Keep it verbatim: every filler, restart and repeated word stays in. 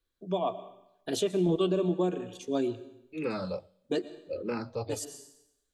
وبعض. انا شايف الموضوع ده له مبرر شويه. لا لا ب- لا لا أتفق. بس